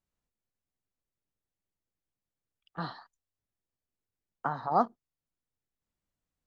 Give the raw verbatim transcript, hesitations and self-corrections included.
Ah, aha.